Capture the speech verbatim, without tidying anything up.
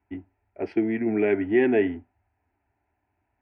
a sowi ɗum laabi jeenayi